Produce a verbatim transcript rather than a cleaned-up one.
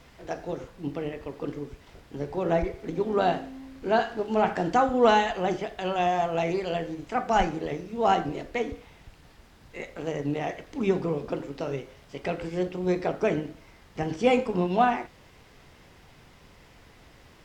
D'acord, compararé amb el concurs. D'acord, jo la, la, me la cantau la, la, la, la, la trapai, la juai, mi appell, pure io che l'ho cantato, se qualcuno si trova qualcuno d'anziano come me,